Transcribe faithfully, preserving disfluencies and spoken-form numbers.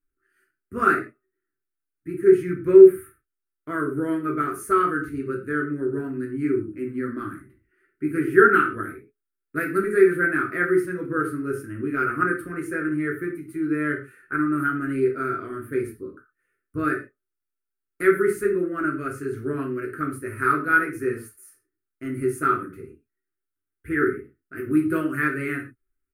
But because you both are wrong about sovereignty, but they're more wrong than you in your mind. Because you're not right. Like, let me tell you this right now. Every single person listening. We got one hundred twenty-seven here, fifty-two there. I don't know how many uh, on Facebook. But every single one of us is wrong when it comes to how God exists and his sovereignty. Period. Like, we don't have the answer.